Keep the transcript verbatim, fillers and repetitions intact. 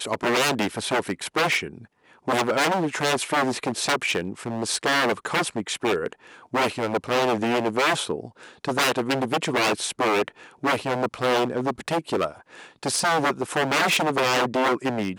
operandi for self-expression, we have only to transfer this conception from the scale of cosmic spirit working on the plane of the universal to that of individualized spirit working on the plane of the particular, to see that the formation of an ideal image